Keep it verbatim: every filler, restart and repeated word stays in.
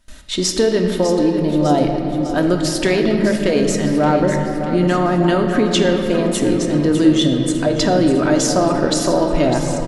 She stood in full evening light. I looked straight in her face, and Robert, you know I'm no creature of fancies and delusions. I tell you, I saw her soul pass.